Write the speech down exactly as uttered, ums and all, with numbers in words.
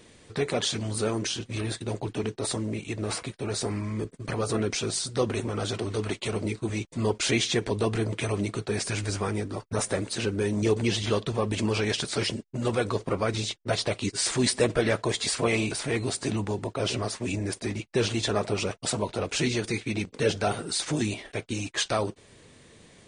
Biblioteka czy muzeum, czy Wieliowski Dom Kultury to są jednostki, które są prowadzone przez dobrych menadżerów, dobrych kierowników i no, przyjście po dobrym kierowniku to jest też wyzwanie do następcy, żeby nie obniżyć lotów, a być może jeszcze coś nowego wprowadzić, dać taki swój stempel jakości swojej, swojego stylu, bo, bo każdy ma swój inny styl i też liczę na to, że osoba, która przyjdzie w tej chwili też da swój taki kształt.